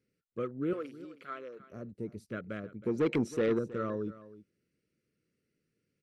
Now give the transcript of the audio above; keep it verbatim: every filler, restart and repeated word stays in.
But really, he kind of had to take a step back because they can say that they're all